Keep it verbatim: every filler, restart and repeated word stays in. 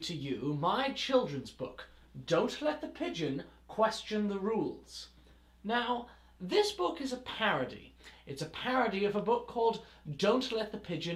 to you my children's book, Don't Let the Pigeon Question the Rules. Now, this book is a parody. It's a parody of a book called Don't Let the Pigeon